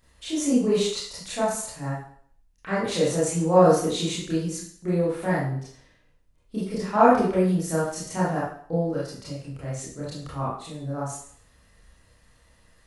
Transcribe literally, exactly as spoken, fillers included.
Shizzy wished to trust her, anxious as he was that she should be his real friend. He could hardly bring himself to tell her all that had taken place at Rutton Park during the last